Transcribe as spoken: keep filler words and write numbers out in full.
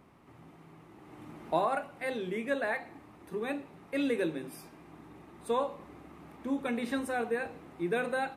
or a legal act through an illegal means. So two conditions are there. Either the